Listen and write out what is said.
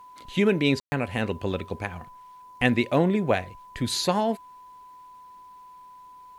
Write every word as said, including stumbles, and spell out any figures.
Human beings cannot handle political power. And the only way to solve